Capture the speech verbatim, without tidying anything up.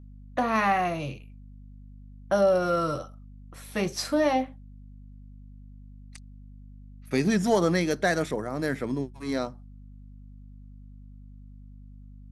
带呃翡翠。翡翠做的那个戴到手上那是什么东西啊？